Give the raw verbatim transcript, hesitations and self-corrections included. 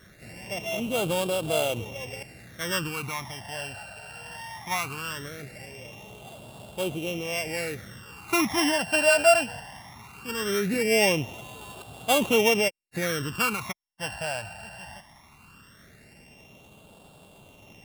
You guys on that bad. I love the way Dante plays. Flies around, man. Plays the game the right way. C T, you want to sit down, buddy? Get over here, get one. I don't care what that is, but turn that next time.